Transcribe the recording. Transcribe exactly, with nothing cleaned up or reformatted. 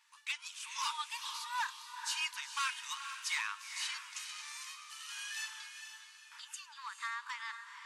我跟你说，我跟你说，七嘴八舌讲清楚。迎接你我他，快乐。